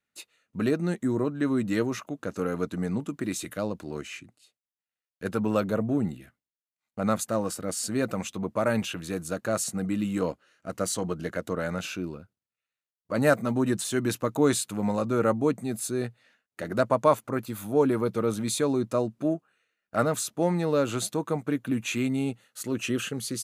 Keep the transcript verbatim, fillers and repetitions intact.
бледную и уродливую девушку, которая в эту минуту пересекала площадь. Это была Горбунья. Она встала с рассветом, чтобы пораньше взять заказ на белье от особы, для которой она шила. Понятно будет все беспокойство молодой работницы, когда, попав против воли в эту развеселую толпу, она вспомнила о жестоком приключении, случившемся с